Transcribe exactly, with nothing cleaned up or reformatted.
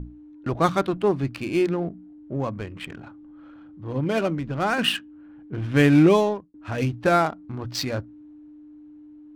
לוקחת אותו וכאילו הוא הבן שלה. ואומר המדרש, ולא הייתה מוציאה